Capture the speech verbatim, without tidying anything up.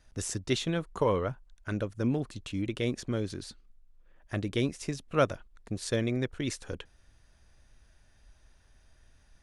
the sedition of Korah and of the multitude against Moses, and against his brother concerning the priesthood.